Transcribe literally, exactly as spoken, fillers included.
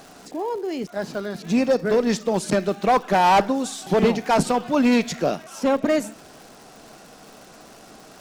Quando isso? Excelência. Diretores estão sendo trocados por indicação política. Senhor presidente.